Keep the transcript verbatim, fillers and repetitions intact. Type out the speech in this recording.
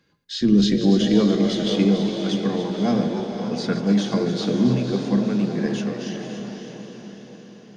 Si la situació de recessió és prolongada, els serveis solen ser l'única forma d'ingressos.